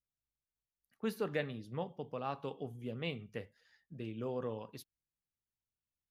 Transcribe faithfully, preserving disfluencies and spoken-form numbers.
Questo organismo, popolato ovviamente dei loro es